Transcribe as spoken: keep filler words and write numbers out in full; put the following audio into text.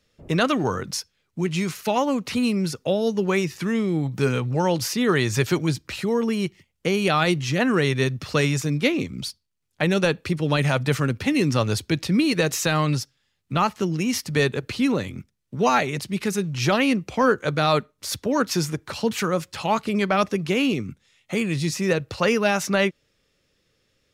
In other words, would you follow teams all the way through the World Series if it was purely A I-generated plays and games? I know that people might have different opinions on this, but to me that sounds not the least bit appealing. Why? It's because a giant part about sports is the culture of talking about the game. Hey, did you see that play last night?